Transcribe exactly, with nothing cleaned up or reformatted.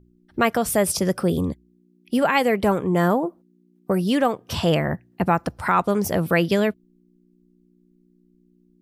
Michael says to the Queen, "You either don't know or you don't care about the problems of regular